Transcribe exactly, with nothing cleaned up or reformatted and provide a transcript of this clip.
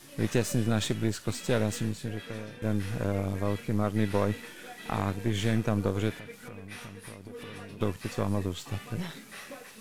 vytěsnit v naší blízkosti, ale já si myslím, že to je jeden uh, velký marný boj. A když je jim tam dobře, tak um, tam pravděpodobně budou chtít s váma zůstat.